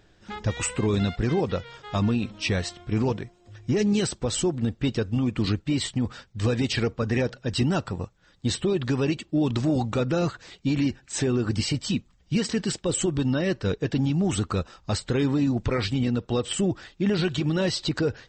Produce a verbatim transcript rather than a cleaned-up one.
Так устроена природа, а мы – часть природы. Я не способна петь одну и ту же песню два вечера подряд одинаково. Не стоит говорить о двух годах или целых десяти. Если ты способен на это, это не музыка, а строевые упражнения на плацу или же гимнастика